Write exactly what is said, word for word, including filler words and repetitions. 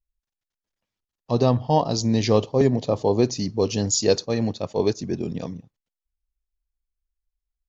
آدم‌ها از نژادهای متفاوتی با جنسیت‌های متفاوتی به دنیا میان.